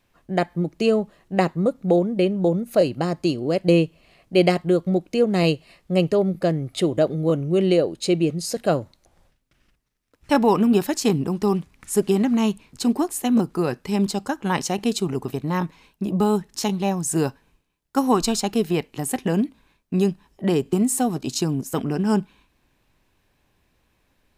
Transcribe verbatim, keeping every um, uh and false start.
đặt mục tiêu đạt mức bốn đến bốn phẩy ba tỷ đô la. Để đạt được mục tiêu này, ngành tôm cần chủ động nguồn nguyên liệu chế biến xuất khẩu. Theo Bộ Nông nghiệp Phát triển Nông thôn, dự kiến năm nay, Trung Quốc sẽ mở cửa thêm cho các loại trái cây chủ lực của Việt Nam như bơ, chanh leo, dừa. Cơ hội cho trái cây Việt là rất lớn, nhưng để tiến sâu vào thị trường rộng lớn hơn,